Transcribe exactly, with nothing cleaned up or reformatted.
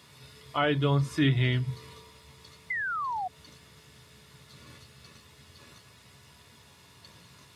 I don't see him.